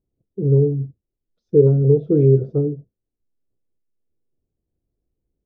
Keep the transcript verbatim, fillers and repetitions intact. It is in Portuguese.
Não, sei lá, não sujeira, sabe?